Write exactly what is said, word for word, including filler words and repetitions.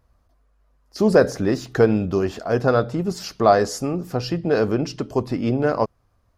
Zusätzlich können durch alternatives Splicen verschiedene erwünschte Proteine aus